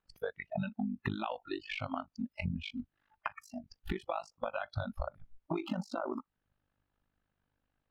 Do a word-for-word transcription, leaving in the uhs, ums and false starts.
wirklich einen unglaublich charmanten englischen Akzent. Viel Spaß bei der aktuellen Folge. We can start with